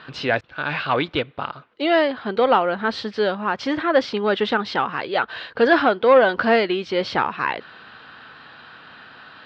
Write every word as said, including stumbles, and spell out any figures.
起来还好一点吧。因为很多老人他失智的话，其实他的行为就像小孩一样，可是很多人可以理解小孩。